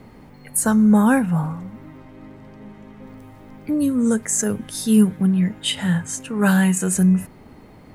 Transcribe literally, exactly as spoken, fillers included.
It's a marvel. And you look so cute when your chest rises and